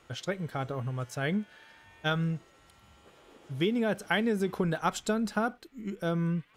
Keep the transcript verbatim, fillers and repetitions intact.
der Streckenkarte auch nochmal zeigen, ähm, weniger als eine Sekunde Abstand habt, ähm,